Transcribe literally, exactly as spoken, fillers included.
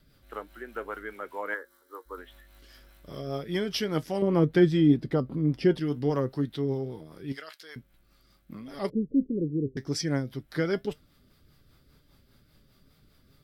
трамплин да вървим нагоре за бъдеще. А, иначе на фона на тези така, четири отбора, които играхте, ако включим, разбира се, класирането, къде по